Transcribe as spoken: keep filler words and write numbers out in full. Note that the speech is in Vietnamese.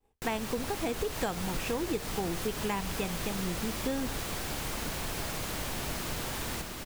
Bạn cũng có thể tiếp cận một số dịch vụ việc làm dành cho người di cư.